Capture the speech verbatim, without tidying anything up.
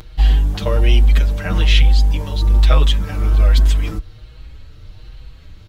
Tori, because apparently she's the most intelligent out of our three.